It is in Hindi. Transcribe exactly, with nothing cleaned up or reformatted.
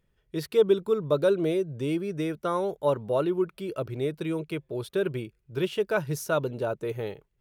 इसके बिल्कुल बगल में, देवी देवताओं और बॉलीवुड की अभिनेत्रियों के पोस्टर भी, दृश्य का हिस्सा बन जाते हैं.